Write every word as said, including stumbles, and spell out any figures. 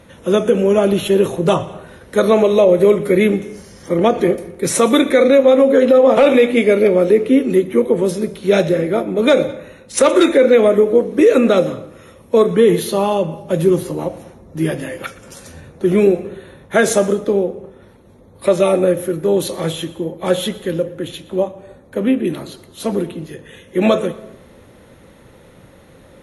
हजरत मौला अली शेर खुदा करम अल्लाह वजहुल करीम फरमाते हैं कि सब्र करने वालों के अलावा हर नेकी करने वाले की नेकियों को फजल किया जाएगा, मगर सब्र करने वालों को बेअंदाजा और बेहिसाब अजर सवाब दिया जाएगा। तो यूं है सब्र तो खजाना फिरदौस आशिको, आशिक के लब पे शिकवा कभी भी ना सके। सब्र कीजिए, हिम्मत रखिए।